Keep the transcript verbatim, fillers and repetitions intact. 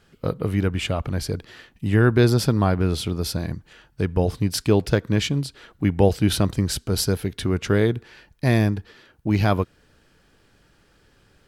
a, a V W shop, and I said, your business and my business are the same. They both need skilled technicians. We both do something specific to a trade, and we have a